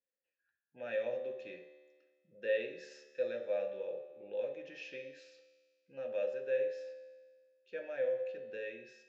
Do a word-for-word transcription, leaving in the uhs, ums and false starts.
maior do que dez elevado ao log de x na base dez, que é maior que dez